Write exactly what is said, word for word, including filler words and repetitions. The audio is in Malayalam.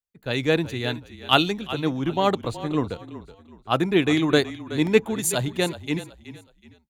കൈകാര്യം ചെയ്യാൻ അല്ലെങ്കിൽ തന്നെ ഒരുപാട് പ്രശ്നങ്ങളുണ്ട്. അതിന്റെ ഇടയിലൂടെ നിന്നെക്കൂടി സഹിക്കാൻ എനിക്ക്